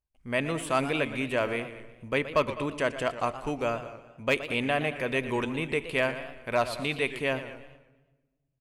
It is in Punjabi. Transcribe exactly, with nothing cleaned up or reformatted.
ਮੈਨੂੰ ਸੰਗ ਲੱਗੀ ਜਾਵੇ ਬਈ ਭਗਤੂ ਚਾਚਾ ਆਖੂਗਾ ਬਈ ਇਹਨਾਂ ਨੇ ਕਦੇ ਗੁੜ ਨਹੀਂ ਦੇਖਿਆ, ਰਸ ਨਹੀਂ ਦੇਖਿਆ।